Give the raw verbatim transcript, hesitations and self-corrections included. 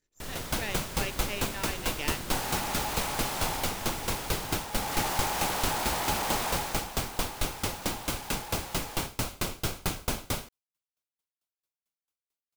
Set train by K nine again.